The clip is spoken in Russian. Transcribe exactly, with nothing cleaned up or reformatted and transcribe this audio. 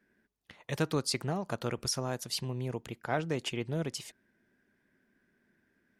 Это тот сигнал, который посылается всему миру при каждой очередной ратификации.